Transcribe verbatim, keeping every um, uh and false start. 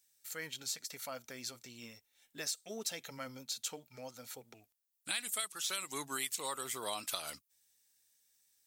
three hundred sixty-five days of the year. Let's all take a moment to talk more than football. ninety-five percent of Uber Eats orders are on time.